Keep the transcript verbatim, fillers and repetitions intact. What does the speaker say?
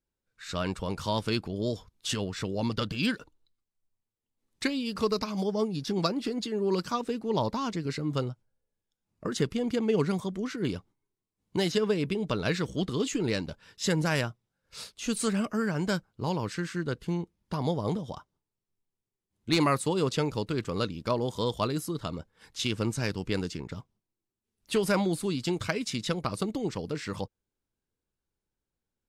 山川咖啡谷就是我们的敌人。这一刻的大魔王已经完全进入了咖啡谷老大这个身份了，而且偏偏没有任何不适应。那些卫兵本来是胡德训练的，现在呀，却自然而然的老老实实的听大魔王的话。立马所有枪口对准了李高楼和华雷斯他们，气氛再度变得紧张。就在穆苏已经抬起枪打算动手的时候，